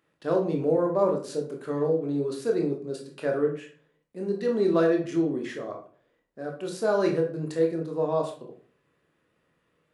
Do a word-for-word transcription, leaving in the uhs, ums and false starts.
"Tell me more about it," said the colonel when he was sitting with Mister Ketteredge in the dimly lighted jewelry shop after Sally had been taken to the hospital.